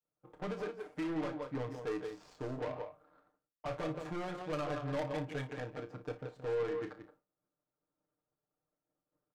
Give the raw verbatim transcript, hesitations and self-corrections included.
What does it feel like to be on stage sober? I've done tours when I had not been drinking, but it's a different story.